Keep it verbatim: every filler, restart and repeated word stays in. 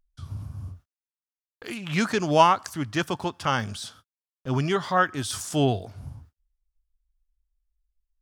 You can walk through difficult times, and when your heart is full,